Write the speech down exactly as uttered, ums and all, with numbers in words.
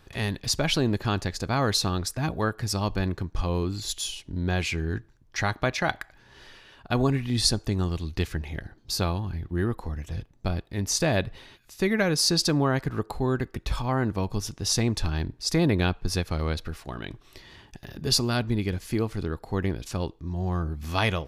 And especially in the context of our songs, that work has all been composed, measured, track by track. I wanted to do something a little different here, so I re-recorded it, but instead figured out a system where I could record guitar and vocals at the same time, standing up as if I was performing. This allowed me to get a feel for the recording that felt more vital